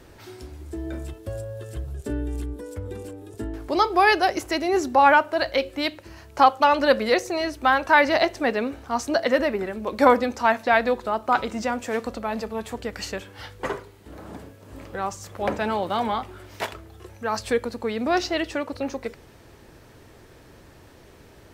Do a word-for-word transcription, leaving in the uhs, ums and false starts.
Buna bu arada istediğiniz baharatları ekleyip tatlandırabilirsiniz. Ben tercih etmedim. Aslında edebilirim. Bu gördüğüm tariflerde yoktu. Hatta edeceğim çörek otu bence buna çok yakışır. Biraz spontane oldu ama biraz çörek otu koyayım. Böyle şeyleri çörek otunu çok yakışır.